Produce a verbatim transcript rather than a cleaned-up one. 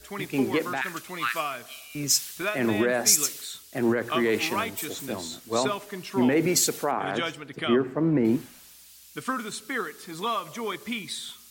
you can get back ease and rest and recreation and fulfillment. Well, you may be surprised to hear from me. The fruit of the Spirit is love, joy, peace,